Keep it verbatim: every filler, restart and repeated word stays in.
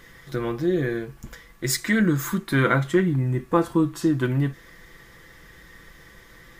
Je me demandais, euh, est-ce que le foot actuel, il n'est pas trop, tu sais, dominé